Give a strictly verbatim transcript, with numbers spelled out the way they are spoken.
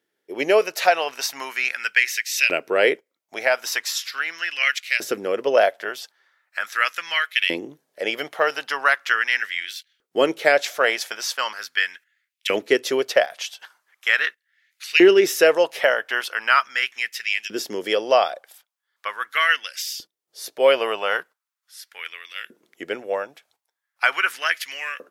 We know the title of this movie and the basic setup, right? We have this extremely large cast of notable actors, and throughout the marketing, and even per the director in interviews, one catchphrase for this film has been, don't get too attached. Get it? Clearly, several characters are not making it to the end of this movie alive. But regardless, spoiler alert, spoiler alert, you've been warned, I would have liked more